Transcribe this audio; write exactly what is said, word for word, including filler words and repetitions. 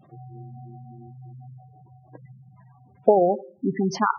Or you can tap